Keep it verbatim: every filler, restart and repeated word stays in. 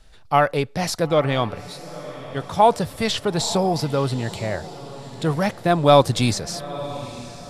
are a pescador de hombres. You're called to fish for the souls of those in your care. Direct them well to Jesus.